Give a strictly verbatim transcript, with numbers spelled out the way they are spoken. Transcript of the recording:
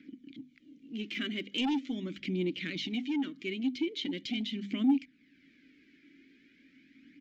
you can't have any form of communication if you're not getting attention, attention from your